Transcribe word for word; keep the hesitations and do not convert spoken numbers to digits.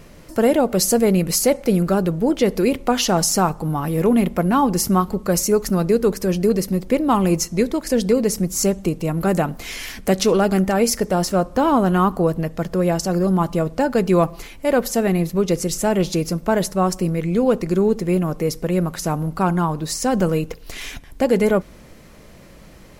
Par Eiropas Savienības septiņu gadu budžetu ir pašā sākumā, jo runa ir par naudas maku, kas ilgs no divi tūkstoši divdesmit pirmā līdz divi tūkstoši divdesmit septītajam gadam. Taču, lai gan tā izskatās vēl tāla nākotne, par to jāsāk domāt jau tagad, jo Eiropas Savienības budžets ir sarežģīts un parasti valstīm ir ļoti grūti vienoties par iemaksām un kā naudu sadalīt. Tagad Eiropa